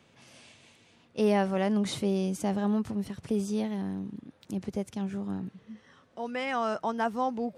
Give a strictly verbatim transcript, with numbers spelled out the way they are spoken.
Et euh, voilà, donc je fais ça vraiment pour me faire plaisir euh, et peut-être qu'un jour... Euh... On met euh, en avant beaucoup